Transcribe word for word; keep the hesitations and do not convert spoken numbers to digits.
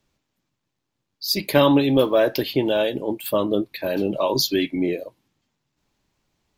Sie kamen immer weiter hinein und fanden keinen Ausweg mehr.